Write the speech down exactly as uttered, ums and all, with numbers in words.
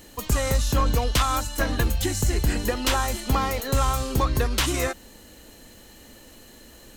Show your ass, tell them kiss it. Them life might long, but them care.